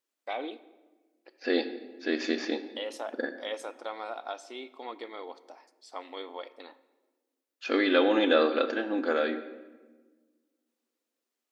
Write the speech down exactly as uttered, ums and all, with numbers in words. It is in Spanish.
Gaby. Sí, sí, sí, sí. Esa, eh. esa trama así como que me gusta, son muy buenas. Yo vi la uno y la dos, la tres nunca la vi.